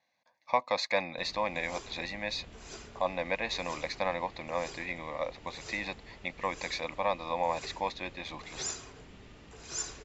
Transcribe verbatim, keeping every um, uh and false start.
H K Scan Estonia juhatuse esimees Anne Mere sõnul läks tänane kohtumine ametiühinguga konstruktiivselt ning proovitakse parandada omavahelist koostööd ja suhtlust.